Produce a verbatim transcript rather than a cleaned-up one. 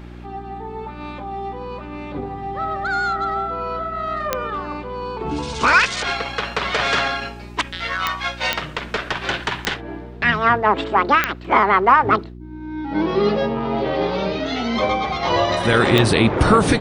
I almost forgot for a moment. There is a perfect